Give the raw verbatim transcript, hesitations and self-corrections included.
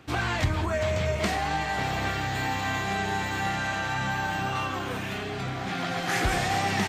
my way out.